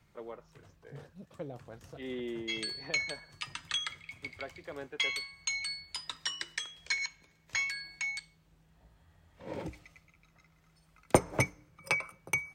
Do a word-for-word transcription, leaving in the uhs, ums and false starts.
Star Wars. Este, con la fuerza. Y, y prácticamente te haces...